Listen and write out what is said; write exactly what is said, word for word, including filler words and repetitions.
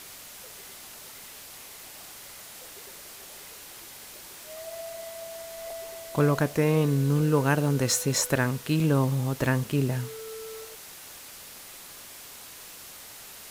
Colócate en un lugar donde estés tranquilo o tranquila.